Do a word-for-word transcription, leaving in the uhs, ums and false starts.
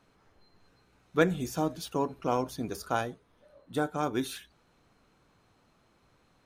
When he saw the storm clouds in the sky, Jaka wished